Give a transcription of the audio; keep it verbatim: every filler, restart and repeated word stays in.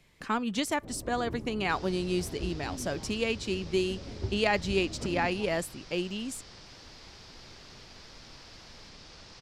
Com. You just have to spell everything out when you use the email. So T H E, the, E I G H T I E S, the eighties.